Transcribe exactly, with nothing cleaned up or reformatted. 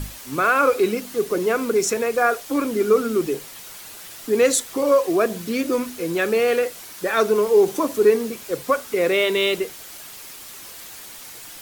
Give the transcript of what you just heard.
maaro e liɗɗi ko ñamri Sénégal ɓurndi lollude. UNESCO waddi ɗum e ñameele ɗe aduna o fof rendi e poɗɗe reeneede.